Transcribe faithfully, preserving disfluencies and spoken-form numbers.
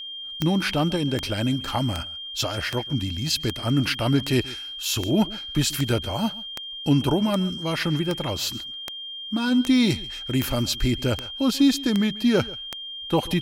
Nun stand er in der kleinen Kammer, sah erschrocken die Lisbeth an und stammelte: »So, bist wieder da?« Und Roman war schon wieder draußen. »Mandi«, rief Hans-Peter, »was ist denn mit dir?« Doch die